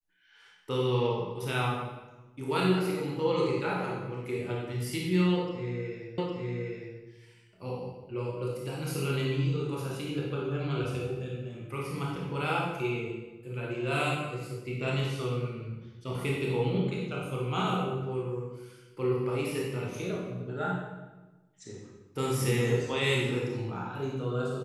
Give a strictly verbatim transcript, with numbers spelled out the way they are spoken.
Todo, o sea, igual así como todo lo que tratan, porque al principio eh, eh, o- lo- los titanes son los enemigos y cosas así, después vemos en, la segu- en, en próximas temporadas que en realidad esos titanes son, son gente común que es transformada po, por, por los países extranjeros, po, ¿verdad? Sí. Entonces Entonces, después el retumbar y todo eso